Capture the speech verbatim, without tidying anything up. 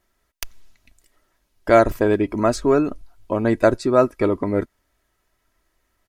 Carl Frederick Maxwell o Nate Archibald que lo convirtieron en el primer jugador de la franquicia.